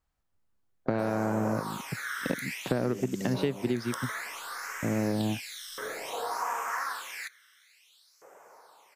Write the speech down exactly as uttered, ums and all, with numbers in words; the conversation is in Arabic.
ف ف أنا شايف بيليه وزيكو آآ